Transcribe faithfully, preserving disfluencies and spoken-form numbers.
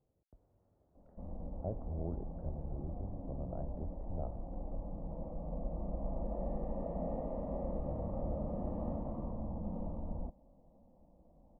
Alkohol ist keine Lösung, sondern ein Destillat.